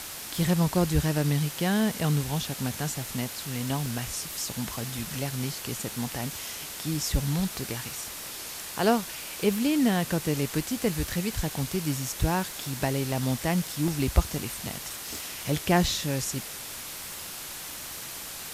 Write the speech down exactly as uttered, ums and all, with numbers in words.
qui rêve encore du rêve américain et en ouvrant chaque matin sa fenêtre sous l'énorme massif sombre du Glernich, qui est cette montagne qui surmonte Garis. Alors, Evelyne, quand elle est petite, elle veut très vite raconter des histoires qui balayent la montagne, qui ouvrent les portes et les fenêtres. Elle cache ses